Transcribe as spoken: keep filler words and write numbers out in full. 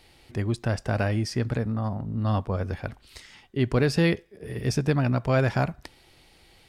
te gusta estar ahí siempre, no, no lo puedes dejar. Y por ese, ese tema que no puedes dejar,